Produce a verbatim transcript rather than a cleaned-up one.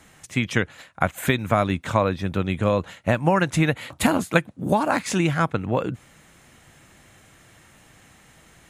teacher at Finn Valley College in Donegal. Uh, morning, Tina. Tell us, like, what actually happened? What...